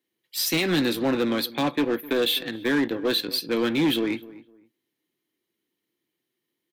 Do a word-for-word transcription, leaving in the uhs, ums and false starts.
Salmon is one of the most popular fish and very delicious, though unusually